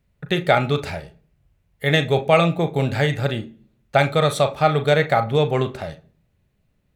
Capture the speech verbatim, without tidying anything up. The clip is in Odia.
ଟି କାନ୍ଦୁଥାଏ, ଏଣେ ଗୋପାଳଙ୍କୁ କୁଣ୍ଢାଇ ଧରି ତାଙ୍କର ସଫା ଲୁଗାରେ କାଦୁଅ ବୋଳୁଥାଏ ।